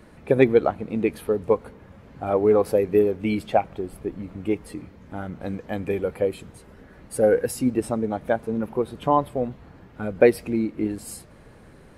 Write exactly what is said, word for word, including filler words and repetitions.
You can think of it like an index for a book, uh, where it'll say there are these chapters that you can get to, um, and, and their locations. So a seed is something like that. And then of course a transform uh, basically is